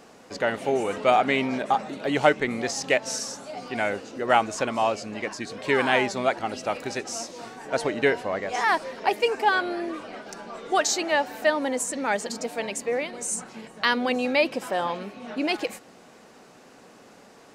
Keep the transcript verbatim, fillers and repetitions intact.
Going forward, but I mean, are you hoping this gets, you know, around the cinemas and you get to do some Q and A's and all that kind of stuff, because it's that's what you do it for, I guess. Yeah, I think um, watching a film in a cinema is such a different experience, and when you make a film, you make it